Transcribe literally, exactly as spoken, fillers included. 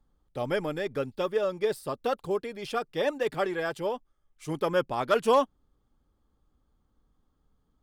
તમે મને ગંતવ્ય અંગે સતત ખોટી દિશા કેમ દેખાડી રહ્યા છો? શું તમે પાગલ છો?